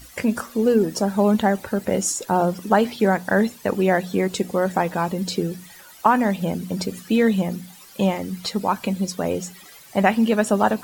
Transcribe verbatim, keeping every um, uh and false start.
concludes our whole entire purpose of life here on earth, that we are here to glorify God and to honor him and to fear him and to walk in his ways. And that can give us a lot of